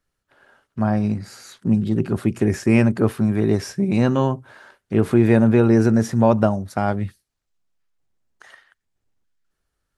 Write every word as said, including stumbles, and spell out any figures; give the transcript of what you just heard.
Mas, à medida que eu fui crescendo, que eu fui envelhecendo, eu fui vendo beleza nesse modão, sabe?